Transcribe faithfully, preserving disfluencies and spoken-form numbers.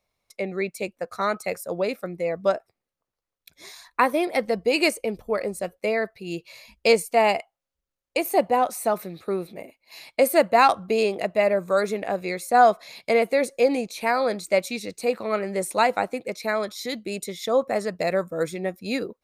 and retake the context away from there. But I think that the biggest importance of therapy is that it's about self-improvement. It's about being a better version of yourself. And if there's any challenge that you should take on in this life, I think the challenge should be to show up as a better version of you.